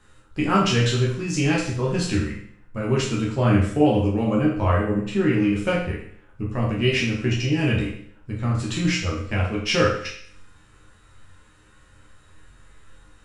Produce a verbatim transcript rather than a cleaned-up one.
The objects of ecclesiastical history, by which the decline and fall of the Roman Empire were materially affected, the propagation of Christianity, the constitution of the Catholic Church.